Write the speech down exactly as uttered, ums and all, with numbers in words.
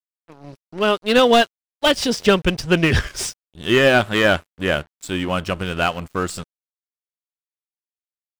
Well, you know what? Let's just jump into the news. Yeah, yeah, yeah. So you want to jump into that one first?